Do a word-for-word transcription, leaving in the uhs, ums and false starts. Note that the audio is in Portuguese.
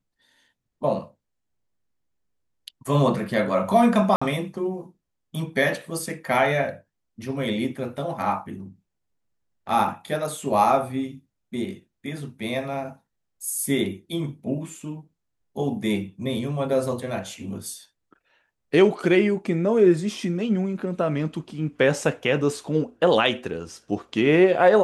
Bom, vamos outra aqui agora. Qual encampamento impede que você caia de uma elitra tão rápido? A. Queda suave. B. Peso pena. C. Impulso. Ou D. Nenhuma das alternativas. Eu creio que não existe nenhum encantamento que impeça quedas com elytras, porque a